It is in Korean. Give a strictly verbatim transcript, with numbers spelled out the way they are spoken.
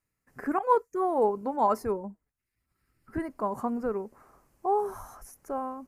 그런 것도 너무 아쉬워. 그니까 강제로. 아 진짜